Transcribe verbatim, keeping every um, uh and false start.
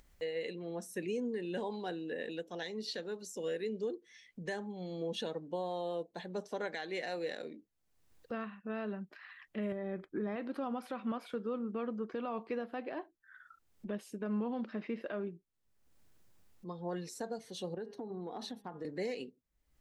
الممثلين اللي هم اللي طالعين الشباب الصغيرين دول دم شربات، بحب اتفرج عليه قوي قوي. صح فعلا. آه، العيال بتوع مسرح مصر دول برضو طلعوا كده فجأة، بس دمهم خفيف قوي. ما هو السبب في شهرتهم أشرف عبد الباقي.